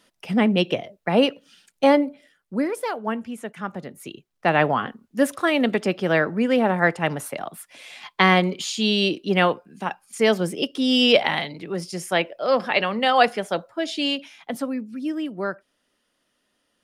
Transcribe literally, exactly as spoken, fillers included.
Can I make it, right? And where's that one piece of competency that I want? This client in particular really had a hard time with sales. And she, you know, thought sales was icky and it was just like, oh, I don't know. I feel so pushy. And so we really worked